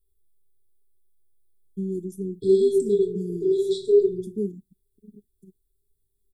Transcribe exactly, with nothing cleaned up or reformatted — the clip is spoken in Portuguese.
E eles não têm essa ideia. Tipo,